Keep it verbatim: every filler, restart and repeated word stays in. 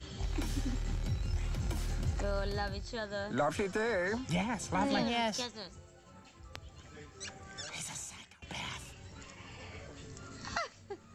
Go love each other. Love you too. Yes, lovely. Yes. Kisses.